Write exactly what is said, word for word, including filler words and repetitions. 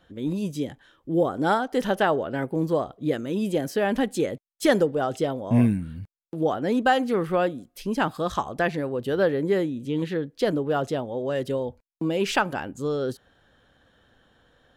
没意见。我呢对他在我那儿工作也没意见，虽然他姐见都不要见我。嗯，我呢一般就是说挺想和好，但是我觉得人家已经是见都不要见我，我也就没上杆子。